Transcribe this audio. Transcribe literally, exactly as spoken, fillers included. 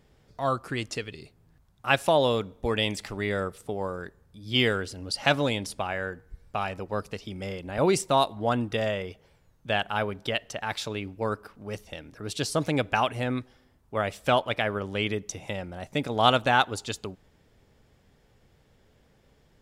our creativity. I followed Bourdain's career for years and was heavily inspired by the work that he made. And I always thought one day that I would get to actually work with him. There was just something about him where I felt like I related to him. And I think a lot of that was just the